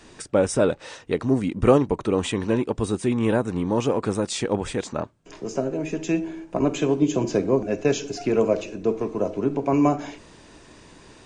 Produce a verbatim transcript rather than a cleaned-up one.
z P S L. Jak mówi, broń, po którą sięgnęli opozycyjni radni, może okazać się obosieczna. Zastanawiam się, czy pana przewodniczącego też skierować do prokuratury, bo pan ma